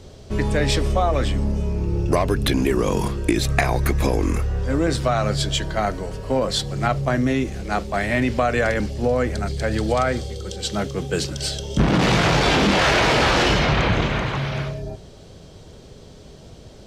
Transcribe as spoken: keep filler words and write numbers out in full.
Reputation follows you. Robert De Niro is Al Capone. There is violence in Chicago, of course, but not by me and not by anybody I employ, and I'll tell you why, because it's not good business.